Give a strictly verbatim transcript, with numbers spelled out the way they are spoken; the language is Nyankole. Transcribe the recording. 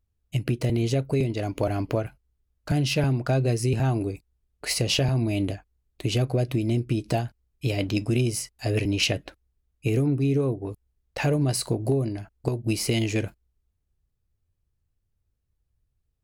Empeta neija kweyongyera mpora mpora kandi shaaha mukaaga z'eihangwe kuhisa shaaha mwenda twija kuba twine empeta eya degrees abiri n'ishatu. Era omu bwire obwo tihariho masiko goona g'okugwisa enjura.